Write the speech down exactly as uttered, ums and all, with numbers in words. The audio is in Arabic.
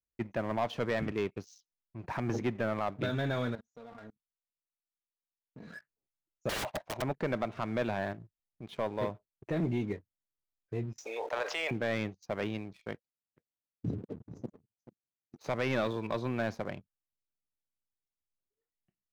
جدا. انا ما اعرفش هو بيعمل ايه، بس متحمس جدا العب بيه. بامانه وانا الصراحه يعني. صراحة احنا ممكن نبقى نحملها يعني ان شاء الله. كام جيجا؟ هي دي ثلاثين باين سبعين مش فاكر. سبعين اظن اظن هي سبعين.